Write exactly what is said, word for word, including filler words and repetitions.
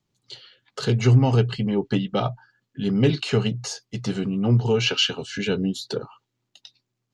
Très durement réprimés aux Pays-Bas, les Melchiorites étaient venus nombreux chercher refuge à Münster.